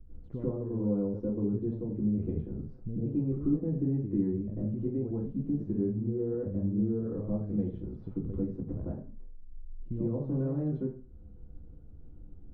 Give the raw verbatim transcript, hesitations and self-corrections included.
Astronomer Royal sent additional communications, making improvements in his theory and giving what he considered nearer and nearer approximations for the place of the planet. He also now answered